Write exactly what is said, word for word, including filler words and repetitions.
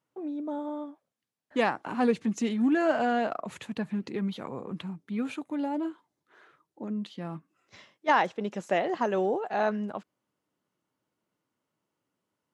Mima. Ja, hallo, ich bin's die Jule. Äh, auf Twitter findet ihr mich auch unter Bio-Schokolade. Und ja. Ja, ich bin die Christelle. Hallo. Ähm, auf